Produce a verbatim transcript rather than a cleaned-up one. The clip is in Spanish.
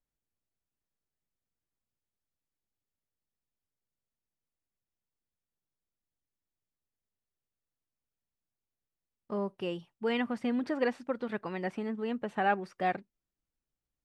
Ok, bueno, José, muchas gracias por tus recomendaciones. Voy a empezar a buscar